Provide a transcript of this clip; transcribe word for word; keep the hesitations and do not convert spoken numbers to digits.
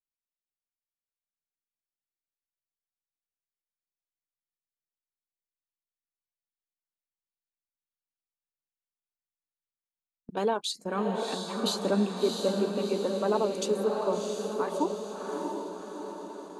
بالعب شطرنج، أنا باحب الشطرنج جدًا، جدًا، جدًا، بالعب على chess دوت com عارفه؟